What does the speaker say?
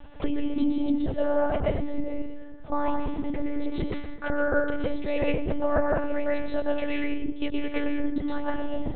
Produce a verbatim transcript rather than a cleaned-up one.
Please find curved straight or rays of the tree.